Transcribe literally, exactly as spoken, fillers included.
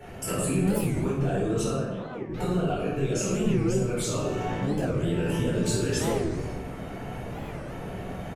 trescientos cincuenta euros al año. Toda la red de gasolineras de Repsol. Cambia energía del sureste.